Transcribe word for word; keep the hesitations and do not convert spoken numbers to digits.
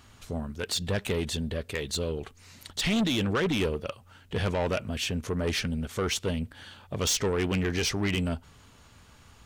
form that's decades and decades old. It's handy in radio, though, to have all that much information in the first thing of a story when you're just reading a